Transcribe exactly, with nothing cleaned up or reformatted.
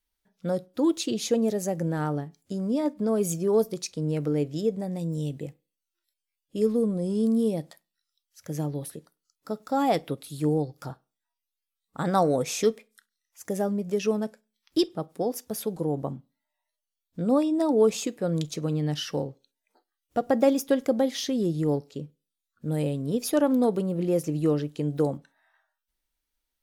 Но тучи еще не разогнала, и ни одной звездочки не было видно на небе. «И луны нет», — сказал ослик. «Какая тут елка?» «А на ощупь», — сказал медвежонок и пополз по сугробам. Но и на ощупь он ничего не нашел. Попадались только большие елки, но и они все равно бы не влезли в ежикин дом.